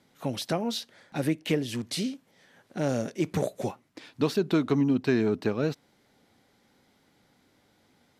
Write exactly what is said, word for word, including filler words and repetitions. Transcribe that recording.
Constance, avec quels outils euh, et pourquoi? Dans cette communauté terrestre,